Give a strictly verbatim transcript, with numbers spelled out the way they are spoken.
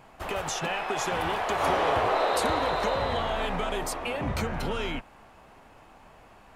Gun snap as they'll look to throw. To the goal line, but it's incomplete.